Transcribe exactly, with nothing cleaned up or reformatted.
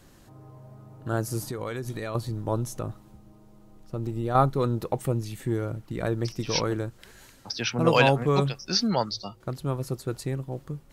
Na, es ist die Eule, sieht eher aus wie ein Monster. Das haben die gejagt und opfern sie für die allmächtige Eule. Hast du dir schon mal eine Eule angeguckt? Das ist ein Monster. Kannst du mir was dazu erzählen, Raupe?